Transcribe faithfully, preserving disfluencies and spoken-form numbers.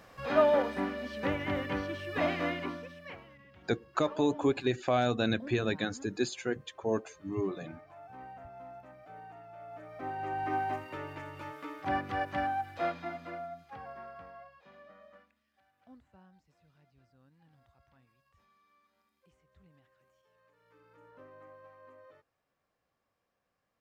The couple quickly filed an appeal against the district court ruling.